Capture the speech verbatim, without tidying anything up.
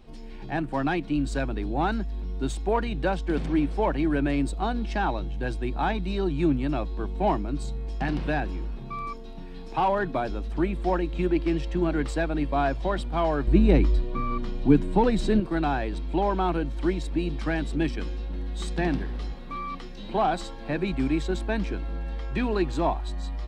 And for nineteen seventy-one, the sporty Duster three forty remains unchallenged as the ideal union of performance and value. Powered by the three forty cubic inch two hundred seventy-five horsepower V eight with fully synchronized floor-mounted three-speed transmission, standard, plus heavy-duty suspension, dual exhausts,